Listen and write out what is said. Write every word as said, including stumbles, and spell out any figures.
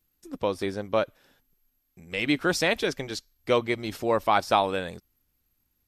to the postseason, but maybe Chris Sanchez can just go give me four or five solid innings.